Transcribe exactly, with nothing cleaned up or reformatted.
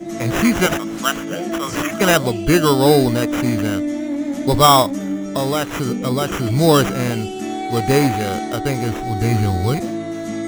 and she's just a freshman, so she can have a bigger role next season without Alexis, Alexis Morris and LaDasia. I think it's LaDasia Williams.